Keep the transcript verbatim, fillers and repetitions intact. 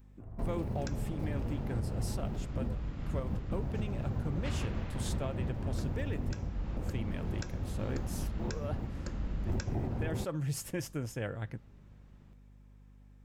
vote on female deacons as such, but, quote, opening a commission to study the possibility of female deacons. So it's... Uh, there's some resistance there, I could...